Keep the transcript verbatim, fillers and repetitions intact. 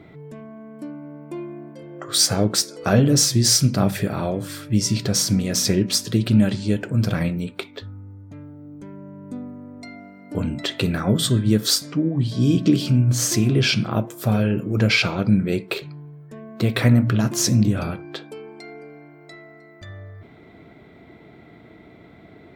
Du saugst all das Wissen dafür auf, wie sich das Meer selbst regeneriert und reinigt. Und genauso wirfst du jeglichen seelischen Abfall oder Schaden weg, der keinen Platz in dir hat.